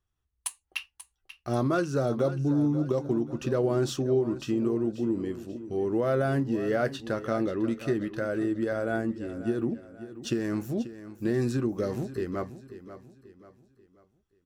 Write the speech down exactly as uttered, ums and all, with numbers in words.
Amazzi aga bbululu gakulukutira wansi w'olutindo olugulumivu olwa langi eya kitaka nga luliko ebitaala ebya langi enjeru, kyenvu n'enzirugavu emabbali.